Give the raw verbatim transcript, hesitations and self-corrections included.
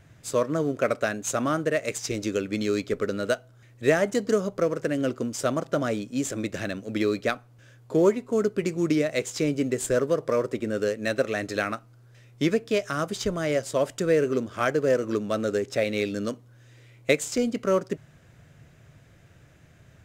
സ്വർണവും കടത്താൻ സമാന്തര എക്സ്ചേഞ്ചുകൾ വിനിയോഗിക്കപ്പെടുന്നത്. രാജ്യദ്രോഹ പ്രവർത്തനങ്ങൾക്കും സമർത്ഥമായി ഈ സംവിധാനം ഉപയോഗിക്കാം. കോഴിക്കോട് പിടികൂടിയ എക്സ്ചേഞ്ചിന്റെ സെർവർ പ്രവർത്തിക്കുന്നത് നെതർലാൻഡിലാണ്. ഇവയ്ക്ക് ആവശ്യമായ സോഫ്റ്റ്വെയറുകളും ഹാർഡ്വെയറുകളും വന്നത് ചൈനയിൽ നിന്നും. എക്സ്ചേഞ്ച് പ്രവർത്തി